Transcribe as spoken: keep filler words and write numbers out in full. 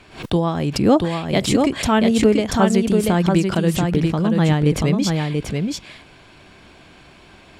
dua ediyor. Dua ya ediyor. Çünkü Tanrı'yı ya böyle Hazreti İsa gibi kara cübbeli falan hayal etmemiş. Hayal etmemiş.